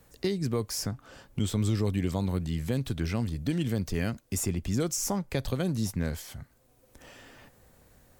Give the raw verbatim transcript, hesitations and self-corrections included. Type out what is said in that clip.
et Xbox. Nous sommes aujourd'hui le vendredi vingt-deux janvier deux mille vingt et un et c'est l'épisode cent quatre-vingt-dix-neuf.